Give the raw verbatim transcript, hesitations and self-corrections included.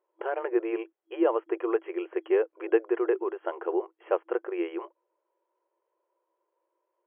സാധാരണഗതിയിൽ ഈ അവസ്ഥയ്ക്കുള്ള ചികിത്സയ്ക്ക് വിദഗ്ധരുടെ ഒരു സംഘവും ശസ്ത്രക്രിയയും